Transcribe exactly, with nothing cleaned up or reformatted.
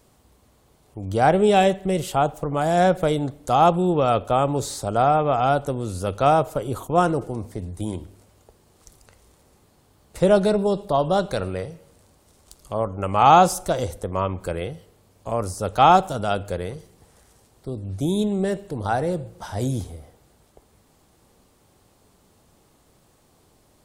ग्यारहवीं आयत में इरशाद फरमाया है फ़इन ताबू व अक़ामुस्सला व आतवुज़्ज़का फ़इख़्वानुकुम फ़िद्दीन। फिर अगर वो तौबा कर लें और नमाज का एहतमाम करें और ज़कात अदा करें तो दीन में तुम्हारे भाई हैं।